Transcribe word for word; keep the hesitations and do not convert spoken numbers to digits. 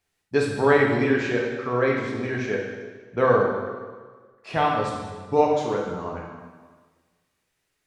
this brave leadership, courageous leadership, there are countless books written on it.